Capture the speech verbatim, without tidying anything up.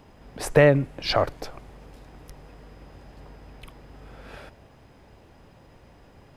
ستان شارت.